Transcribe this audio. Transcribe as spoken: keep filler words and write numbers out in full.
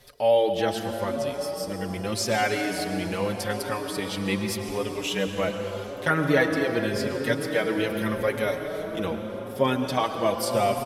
all just for funsies. It's going to be no saddies, there's going to be no intense conversation, maybe some political shit, but kind of the idea of it is, you know, get together, we have kind of like a, you know, fun talk about stuff.